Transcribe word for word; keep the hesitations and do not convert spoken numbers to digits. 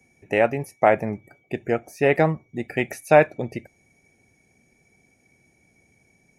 Militärdienst bei den Gebirgsjägern, die Kriegszeit und die